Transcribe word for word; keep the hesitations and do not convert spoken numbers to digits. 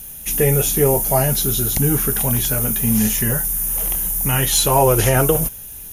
Stainless steel appliances is new for twenty seventeen this year. Nice solid handle.